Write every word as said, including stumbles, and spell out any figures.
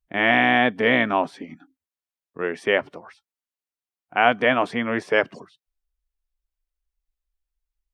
Adenosine receptors. Adenosine receptors.